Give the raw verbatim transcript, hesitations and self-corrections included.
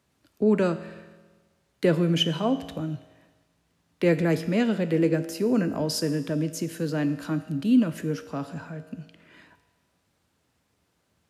Oder der römische Hauptmann, der gleich mehrere Delegationen aussendet, damit sie für seinen kranken Diener Fürsprache halten.